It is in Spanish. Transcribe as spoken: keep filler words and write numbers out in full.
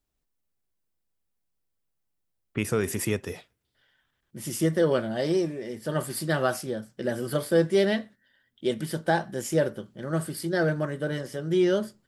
Piso diecisiete. Diecisiete, bueno, ahí eh, son oficinas vacías. El ascensor se detiene y el piso está desierto. En una oficina ven monitores encendidos